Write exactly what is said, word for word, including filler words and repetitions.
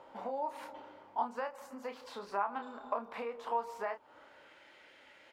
Hof und setzten sich zusammen, und Petrus setzte